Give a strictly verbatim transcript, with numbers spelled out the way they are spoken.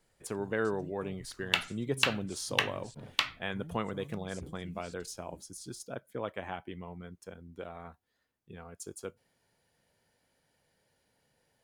it's a very rewarding experience when you get someone to solo, and the point where they can land a plane by themselves. It's just, I feel like a happy moment, and uh, you know, it's it's a